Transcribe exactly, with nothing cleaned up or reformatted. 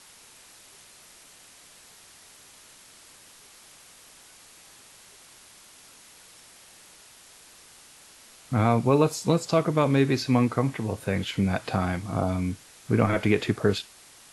Uh, well, let's let's talk about maybe some uncomfortable things from that time. Um, we don't have to get too personal.